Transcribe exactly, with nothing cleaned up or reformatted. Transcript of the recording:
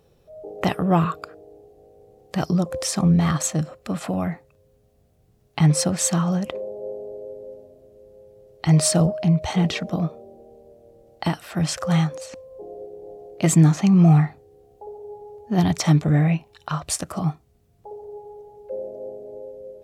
that rock that looked so massive before, and so solid, and so impenetrable at first glance, is nothing more than a temporary obstacle.